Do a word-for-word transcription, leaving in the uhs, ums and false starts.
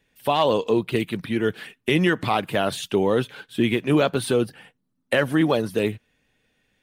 Follow OK Computer in your podcast stores so you get new episodes every Wednesday.